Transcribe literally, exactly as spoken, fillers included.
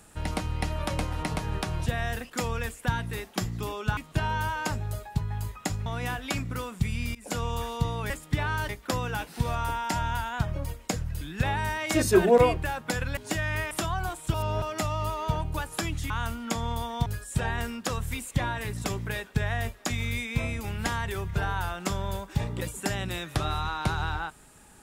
Cerco l'estate tutto la città, poi all'improvviso e spiaggia, eccola qua. Lei sei è sicuro? Per le sono solo qua su in città. Sento fischiare sopra i tetti un aeroplano che se ne va.